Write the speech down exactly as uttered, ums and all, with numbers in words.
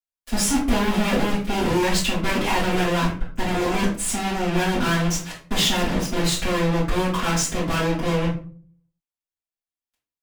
So sit down here at my feet and rest your right head on my lap, that I may not see in your young eyes the shadows my story will go across their body glow.